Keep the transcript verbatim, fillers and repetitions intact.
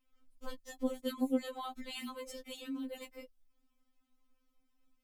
மத்த பொருத்தமுள்ள மாப்பிள்ளையாக வச்சிருக்க என் மகளுக்கு